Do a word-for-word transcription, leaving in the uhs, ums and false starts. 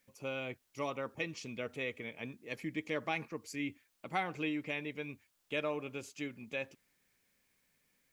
to draw their pension, they're taking it. And if you declare bankruptcy, apparently you can't even get out of the student debt